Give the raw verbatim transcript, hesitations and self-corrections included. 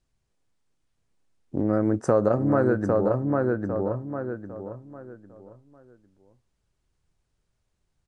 Não é muito saudável, Não é mas é muito de boa. saudável, mas é de boa. Mas é de boa. Mas é de boa.